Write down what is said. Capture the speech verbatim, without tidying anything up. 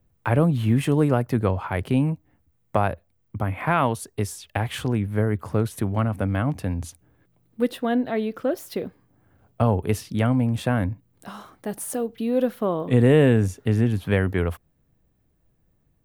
I don't usually like to go hiking, but my house is actually very close to one of the mountains. Which one are you close to? Oh, it's Yangmingshan. Oh, that's so beautiful. It is. It is very beautiful.